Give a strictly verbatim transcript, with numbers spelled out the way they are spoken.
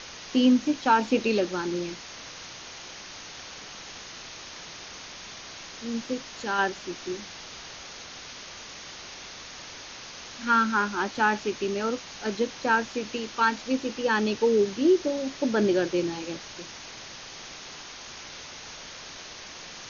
तीन से चार सीटी लगवानी है, तीन से चार सीटी। हाँ हाँ हाँ, चार सीटी में। और जब चार सीटी पांचवी सीटी आने को होगी तो उसको बंद कर देना है गैस को।